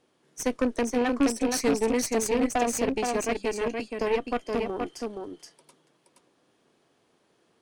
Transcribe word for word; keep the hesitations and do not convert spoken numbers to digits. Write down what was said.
Se contempla la construcción de una estación para el servicio regional Victoria-Puerto Montt.